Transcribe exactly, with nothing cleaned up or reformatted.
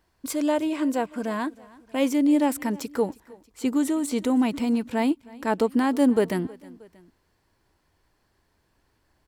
ओनसोलारि हानजाफोरा रायजोनि राजखान्थिखौ जिगुजौ जिद' मायथाइनिफ्राय गादबना दोनबोदों।